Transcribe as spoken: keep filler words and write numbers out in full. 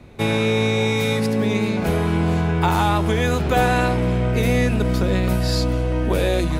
Me, I will bow in the place where you